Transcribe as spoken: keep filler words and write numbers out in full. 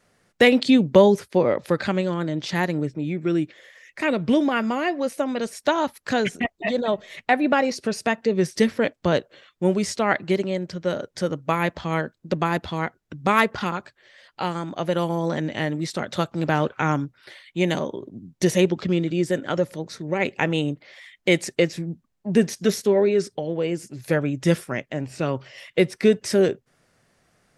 Thank you both for, for coming on and chatting with me. You really kind of blew my mind with some of the stuff because, you know, everybody's perspective is different. But when we start getting into the to the B I P O C, the B I P O C, B I P O C um, of it all, and and we start talking about, um, you know, disabled communities and other folks who write, I mean, it's it's the the story is always very different, and so it's good to